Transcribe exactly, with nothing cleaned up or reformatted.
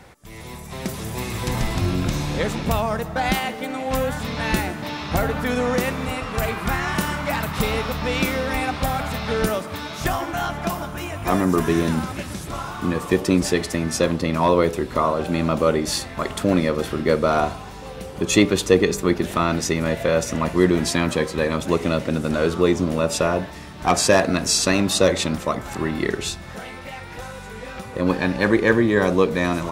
There's a party back in the woods tonight. Heard it through the redneck grapevine. Got a keg of beer and a bunch of girls. Sure enough, gonna be a good I remember being, you know, fifteen, sixteen, seventeen, all the way through college. Me and my buddies, like twenty of us, would go buy the cheapest tickets that we could find to C M A Fest. And like we were doing sound checks today, and I was looking up into the nosebleeds on the left side. I've sat in that same section for like three years. And, and every every year I'd look down and